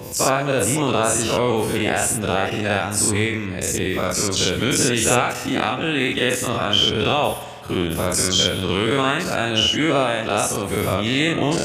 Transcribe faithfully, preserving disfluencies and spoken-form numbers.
zweihundertsiebenunddreißig Euro für die ersten drei Kinder anzuheben. S P D-Fraktionschef Mützenich sagt, die Ampel legt jetzt noch eine Schippe drauf. Grünen-Fraktionschef Röge meint, eine spürbare Entlastung für Familien und